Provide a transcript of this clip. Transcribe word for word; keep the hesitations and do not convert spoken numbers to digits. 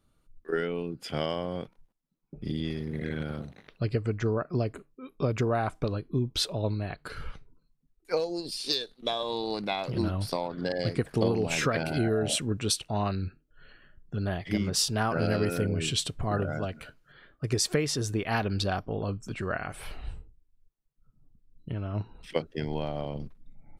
Real talk. Yeah. Like if a giraffe, like a giraffe, but like oops all neck. Oh shit! No, not you oops know? all neck. Like if the oh little Shrek God. ears were just on the neck, he and the snout and everything was just a part right. of like, like his face is the Adam's apple of the giraffe. You know. Fucking wild.